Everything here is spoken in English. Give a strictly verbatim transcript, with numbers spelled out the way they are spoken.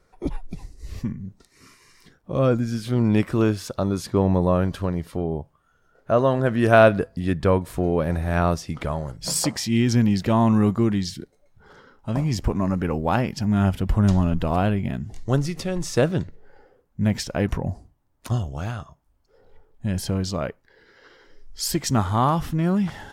Oh, this is from Nicholas underscore Malone twenty-four. How long have you had your dog for, and how's he going? Six years, and he's going real good. He's, I think he's putting on a bit of weight. I'm gonna have to put him on a diet again. When's he turn seven? Next April. Oh wow. Yeah, so he's like six and a half nearly.